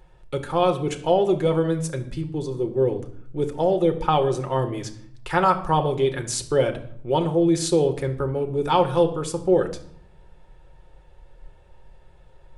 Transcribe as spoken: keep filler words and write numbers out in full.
a cause which all the governments and peoples of the world, with all their powers and armies, cannot promulgate and spread, one holy soul can promote without help or support.